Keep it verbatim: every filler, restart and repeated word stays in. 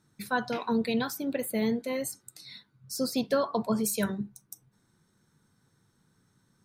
El califato, aunque no sin precedentes, suscitó oposición.